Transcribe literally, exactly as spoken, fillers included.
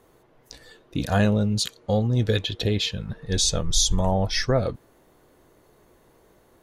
The island's only vegetation is some small shrub.